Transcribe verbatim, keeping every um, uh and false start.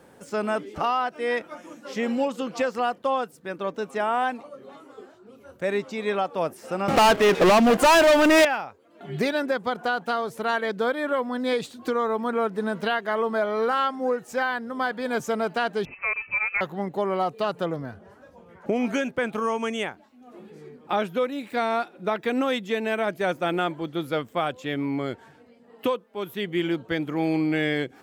Sănătate și mult succes la toți pentru atâția ani. Fericire la toți. Sănătate. La mulți ani, România! Din îndepărtata Australia, dorim României și tuturor românilor din întreaga lume la mulți ani, numai bine, sănătate și acum încolo la toată lumea. Un gând pentru România. Aș dori ca, dacă noi, generația asta, n-am putut să facem tot posibilul pentru un